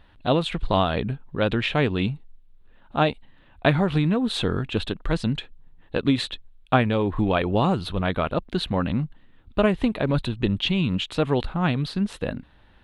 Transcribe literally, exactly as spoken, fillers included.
Alice replied, rather shyly, I, I hardly know, sir, just at present. At least, I know who I was when I got up this morning, but I think I must have been changed several times since then.